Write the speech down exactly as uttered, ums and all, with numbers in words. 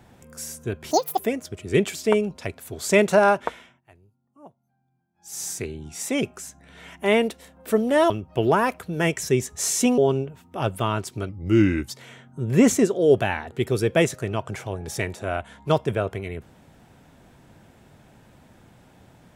the fence, which is interesting. Take the full center, and oh, c six. And from now on, black makes these single advancement moves. This is all bad because they're basically not controlling the center, not developing any.